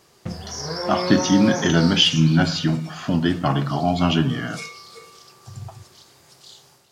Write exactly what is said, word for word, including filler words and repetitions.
Artétine est la machine-nation fondée par les grands ingénieurs.